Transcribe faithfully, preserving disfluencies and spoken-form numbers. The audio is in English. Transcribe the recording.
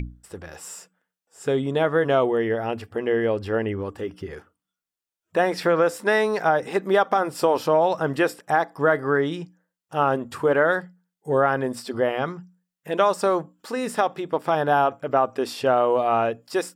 This. So you never know where your entrepreneurial journey will take you. Thanks for listening. Uh, hit me up on social. I'm just at Gregory on Twitter or on Instagram. And also, please help people find out about this show. Uh, just